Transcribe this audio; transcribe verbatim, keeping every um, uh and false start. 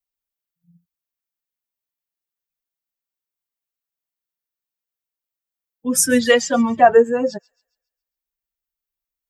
O S U S deixa muito a desejar.